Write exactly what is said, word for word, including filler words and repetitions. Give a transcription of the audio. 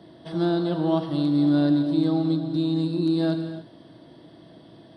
الرحمن الرحيم مالك يوم الدين إياك